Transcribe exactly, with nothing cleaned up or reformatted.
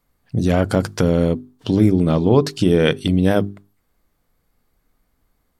Я как-то плыл на лодке, и меня